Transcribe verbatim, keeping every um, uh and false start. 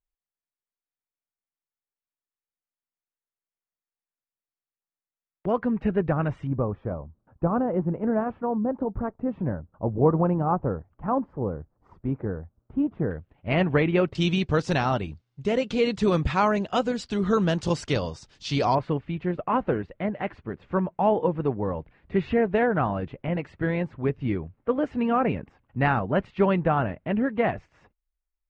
Welcome to the Donna Sebo Show. Donna is an international mental practitioner, award-winning author, counselor, speaker, teacher, and radio T V personality. Dedicated to empowering others through her mental skills, she also features authors and experts from all over the world to share their knowledge and experience with you, the listening audience. Now, let's join Donna and her guests.